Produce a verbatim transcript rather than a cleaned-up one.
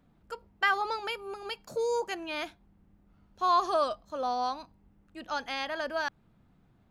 ก็แปลว่ามึงไม่มึงไม่คู่กันไงพอเหอะขอร้องหยุดอ่อนแอได้แล้วด้วย